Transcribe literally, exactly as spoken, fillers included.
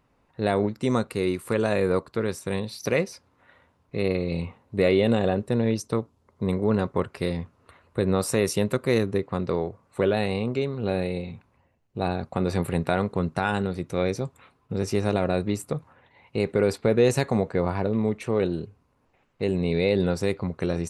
La última que vi fue la de Doctor Strange tres. Eh, de ahí en adelante no he visto ninguna porque, pues no sé, siento que desde cuando fue la de Endgame, la de la, cuando se enfrentaron con Thanos y todo eso, no sé si esa la habrás visto, eh, pero después de esa como que bajaron mucho el, el nivel, no sé, como que las